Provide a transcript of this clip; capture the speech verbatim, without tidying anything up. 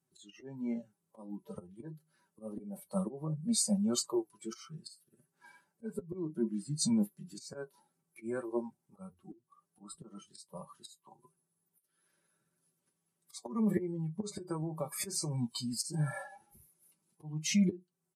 протяжении полутора лет во время второго миссионерского путешествия. Это было приблизительно в пятьдесят первом году после Рождества Христова. В скором времени, после того, как фессалоникийцы получили